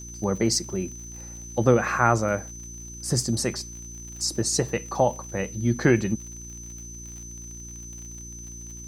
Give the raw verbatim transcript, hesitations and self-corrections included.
where basically, although it has a System six specific cockpit, you could